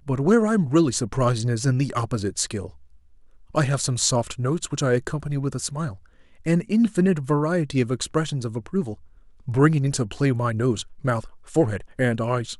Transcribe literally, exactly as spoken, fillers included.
But where I'm really surprised is in the opposite skill. I have some soft notes which I accompany with a smile, an infinite variety of expressions of approval, bringing into play my nose, mouth, forehead, and eyes.